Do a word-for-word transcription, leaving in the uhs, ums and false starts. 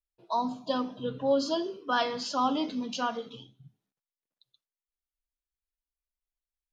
of the proposal by a solid majority.